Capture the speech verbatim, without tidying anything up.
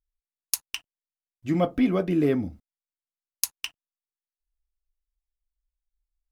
Jumapil wadhi lemo.